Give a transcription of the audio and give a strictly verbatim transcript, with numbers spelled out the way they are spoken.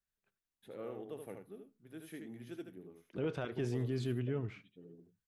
Mesela o da farklı. Bir de şey İngilizce de biliyorlar. Evet, herkes İngilizce biliyormuş.